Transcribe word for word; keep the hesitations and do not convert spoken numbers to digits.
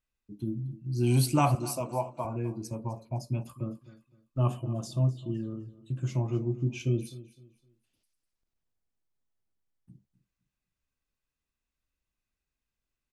de- c'est juste l'art de savoir parler, de savoir transmettre euh, l'information qui, euh, qui peut changer beaucoup de choses.